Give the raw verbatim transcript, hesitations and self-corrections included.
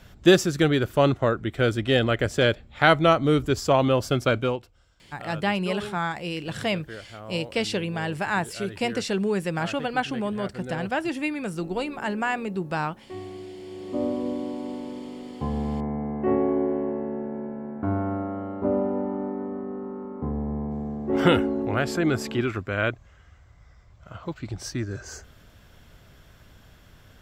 This is going to be the fun part because, again, like I said, have not moved this sawmill since I built. עדיין יהיה לך, לכם, קשר עם ההלוואה, שכן תשלמו איזה משהו, אבל משהו מאוד מאוד קטן, ואז יושבים עם הזוג, רואים על מה מדובר. When I say mosquitoes are bad, I hope you can see this.